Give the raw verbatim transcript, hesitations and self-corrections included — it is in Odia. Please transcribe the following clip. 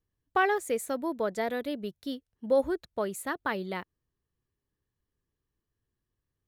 ପାଳ ସେସବୁ ବଜାରରେ ବିକି ବହୁତ ପଇସା ପାଇଲା ।